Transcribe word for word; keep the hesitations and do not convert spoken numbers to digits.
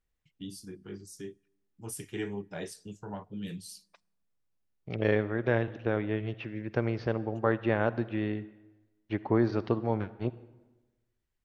Difícil depois você, você querer voltar e se conformar com menos. É verdade, Léo. E a gente vive também sendo bombardeado de, de coisas a todo momento.